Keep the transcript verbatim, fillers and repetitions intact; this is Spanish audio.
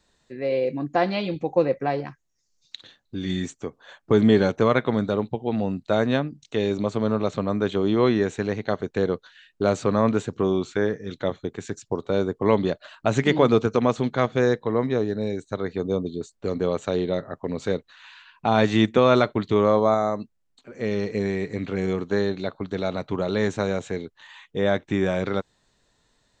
de montaña y un poco de playa. Listo. Pues mira, te voy a recomendar un poco montaña, que es más o menos la zona donde yo vivo y es el eje cafetero, la zona donde se produce el café que se exporta desde Colombia. Así que Mm, cuando te tomas un café de Colombia, viene de esta región de donde yo, de donde vas a ir a, a conocer. Allí toda la cultura va eh, eh, alrededor de la, cul- de la naturaleza, de hacer eh, actividades